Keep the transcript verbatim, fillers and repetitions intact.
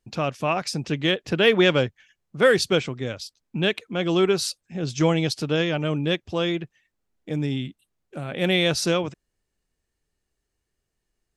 Todd Fox, and to get, today we have a very special guest. Nick Megaludis is joining us today. I know Nick played in the uh, N A S L with